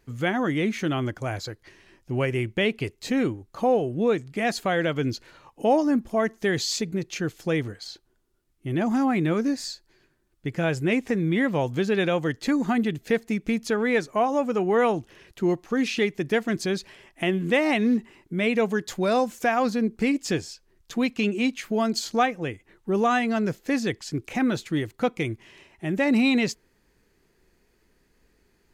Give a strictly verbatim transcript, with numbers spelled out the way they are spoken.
variation on the classic. The way they bake it, too. Coal, wood, gas-fired ovens all impart their signature flavors. You know how I know this? Because Nathan Myhrvold visited over two hundred fifty pizzerias all over the world to appreciate the differences and then made over twelve thousand pizzas, tweaking each one slightly, relying on the physics and chemistry of cooking. And then he and his